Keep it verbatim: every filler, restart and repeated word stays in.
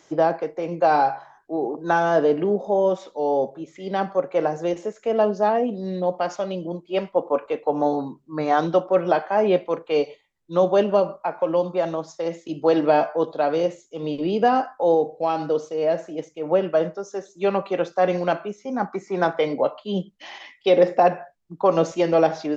que tenga uh, nada de lujos o piscina, porque las veces que las hay no paso ningún tiempo, porque como me ando por la calle, porque no vuelvo a, a Colombia, no sé si vuelva otra vez en mi vida o cuando sea, si es que vuelva. Entonces yo no quiero estar en una piscina, piscina tengo aquí, quiero estar conociendo la ciudad.